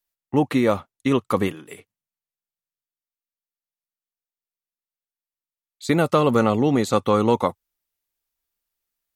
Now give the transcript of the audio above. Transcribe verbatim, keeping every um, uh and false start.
Lukija Ilkka Villi. Sinä talvena lumi satoi lokakuussa.